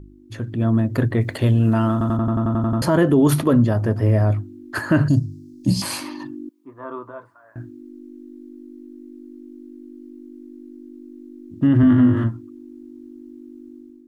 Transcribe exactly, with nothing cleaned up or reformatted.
छुट्टियों में क्रिकेट खेलना, सारे दोस्त बन जाते थे यार। इधर उधर। हम्म हम्म हम्म, हम्म।